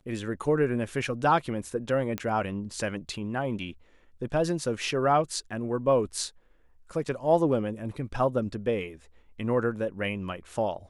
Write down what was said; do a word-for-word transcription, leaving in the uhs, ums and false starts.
It is recorded in official documents that during a drought in seventeen ninety, the peasants of Scheroutz and Werboats collected all the women and compelled them to bathe, in order that rain might fall.